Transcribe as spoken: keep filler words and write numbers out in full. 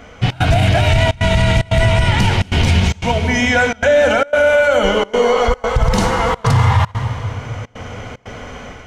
Wrote me a letter.